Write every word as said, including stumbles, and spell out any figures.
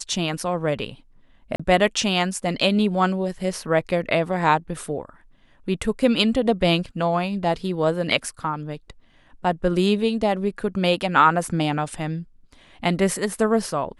chance already. A better chance than anyone with his record ever had before. We took him into the bank knowing that he was an ex-convict, but believing that we could make an honest man of him. And this is the result.